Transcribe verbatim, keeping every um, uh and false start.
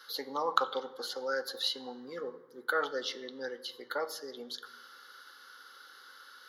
Сигнал, который посылается всему миру при каждой очередной ратификации Римского